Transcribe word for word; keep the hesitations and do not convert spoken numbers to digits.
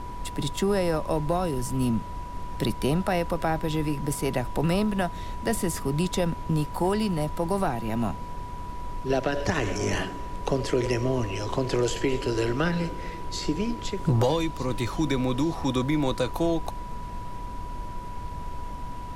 pričujejo o boju z njim. Pri tem pa je po papeževih besedah pomembno, da se s hudičem nikoli ne pogovarjamo. La battaglia contro il demonio, contro lo spirito del male si vince. Boj proti hudemu duhu dobimo tako,